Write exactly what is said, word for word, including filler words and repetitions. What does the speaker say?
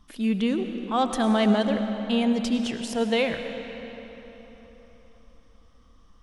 If you do, I'll tell my mother and the teacher, so there.